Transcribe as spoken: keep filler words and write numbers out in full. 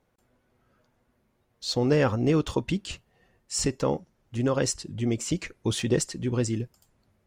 Son aire néotropique s'étend du nord-est du Mexique au sud-est du Brésil.